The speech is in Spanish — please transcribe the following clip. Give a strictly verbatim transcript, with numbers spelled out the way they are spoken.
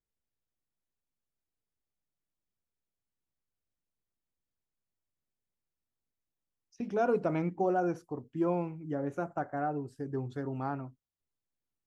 Sí, claro, y también cola de escorpión y a veces hasta cara de un ser, de un ser humano.